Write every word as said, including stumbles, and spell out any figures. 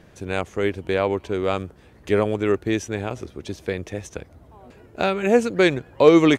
They're now free to be able to um, get on with their repairs in their houses, which is fantastic. Um, it hasn't been overly